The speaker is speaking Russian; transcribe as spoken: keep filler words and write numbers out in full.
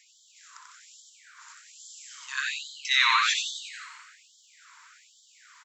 Девочки.